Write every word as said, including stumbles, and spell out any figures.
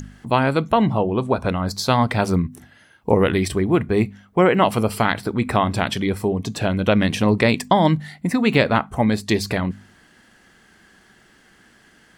via the bumhole of weaponised sarcasm. Or at least we would be, were it not for the fact that we can't actually afford to turn the dimensional gate on until we get that promised discount.